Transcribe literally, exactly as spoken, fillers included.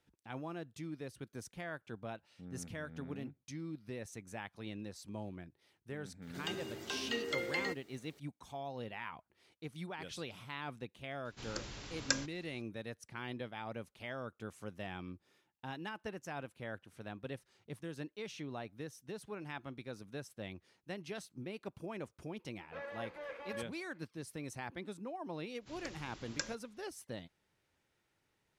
I want to do this with this character, but this mm-hmm. character wouldn't do this exactly in this moment. There's mm-hmm. kind of a cheat around it is if you call it out. If you actually yes. have the character admitting that it's kind of out of character for them. Uh, not that it's out of character for them, but if if there's an issue like this, this wouldn't happen because of this thing, then just make a point of pointing at it. Like, it's yes. weird that this thing is happening because normally it wouldn't happen because of this thing.